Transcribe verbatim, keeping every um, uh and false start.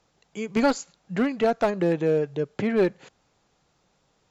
it, because during their time the, the, the period